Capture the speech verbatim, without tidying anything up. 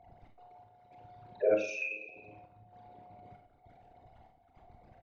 też